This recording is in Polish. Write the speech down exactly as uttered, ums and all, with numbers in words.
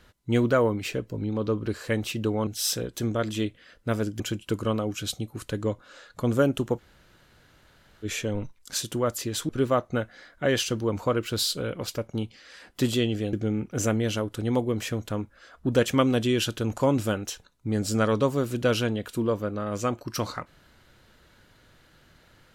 Nie udało mi się, pomimo dobrych chęci, dołączyć, tym bardziej nawet dołączyć do grona uczestników tego konwentu. Się sytuacje prywatne, a jeszcze byłem chory przez ostatni tydzień, więc gdybym zamierzał, to nie mogłem się tam udać. Mam nadzieję, że ten konwent, międzynarodowe wydarzenie Cthulhu'owe na Zamku Czocha